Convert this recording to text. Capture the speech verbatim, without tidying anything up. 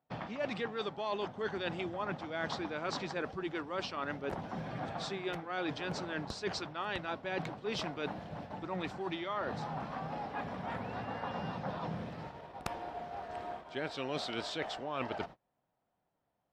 he had to get rid of the ball a little quicker than he wanted to, actually. The Huskies had a pretty good rush on him, but you see young Riley Jensen there in six of nine, not bad completion, but, but only forty yards. Jensen listed at six one, but the